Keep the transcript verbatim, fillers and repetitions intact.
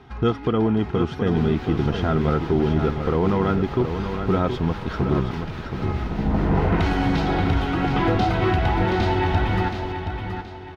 د خپرونې په وروستۍ نیمایي کې د مشال مرکه ونې د خپرونه وړاندې کوو خو له هر څه مخکې خبرونه